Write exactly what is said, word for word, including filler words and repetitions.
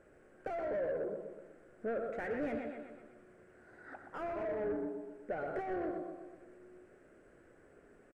Go. Look, try it again. Oh, the go.